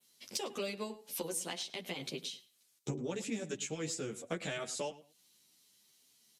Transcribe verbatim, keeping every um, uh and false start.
Talkglobal forward slash advantage. But what if you have the choice of, okay, I've solved